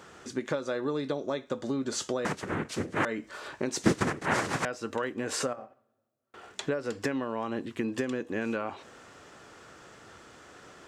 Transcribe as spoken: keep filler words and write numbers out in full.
It's because I really don't like the blue display. Right, and it has the brightness. Uh, it has a dimmer on it. You can dim it and uh,